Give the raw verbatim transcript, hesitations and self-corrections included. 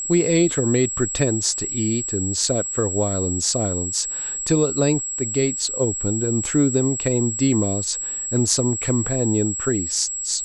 We ate or made pretence to eat, and sat for a while in silence, till at length the gates opened, and through them came Demas and some companion priests.